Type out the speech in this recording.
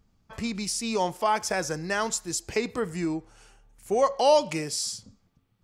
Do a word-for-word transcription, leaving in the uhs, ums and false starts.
P B C on Fox has announced this pay-per-view for August